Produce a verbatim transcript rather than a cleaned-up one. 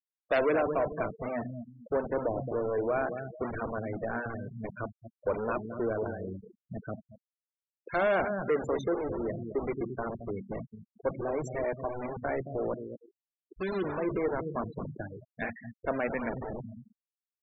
แต่เวลาตอบกลับเนี่ยควรจะบอกเลยว่าคุณทำอะไรได้นะครับผลลัพธ์คืออะไรนะครับถ้าเป็นโซเชียลมีเดียคุณไปติดตามเพจเนี่ยกดไลค์แชร์คอมเมนต์ใต้โพสต์ที่ไม่ได้รับความสนใจนะทำไมเป็นแบบนั้น